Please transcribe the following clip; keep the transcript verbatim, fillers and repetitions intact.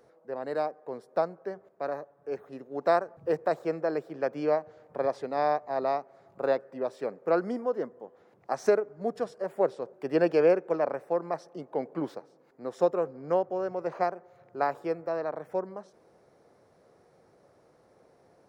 de manera constante para ejecutar esta agenda legislativa relacionada a la reactivación. Pero al mismo tiempo, hacer muchos esfuerzos que tienen que ver con las reformas inconclusas. Nosotros no podemos dejar la agenda de las reformas